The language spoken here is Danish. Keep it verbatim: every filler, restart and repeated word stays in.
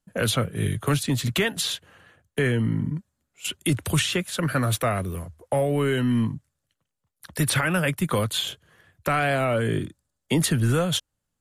altså øh, kunstig intelligens, øh, et projekt, som han har startet op. Og øh, det tegner rigtig godt. Der er øh, indtil videre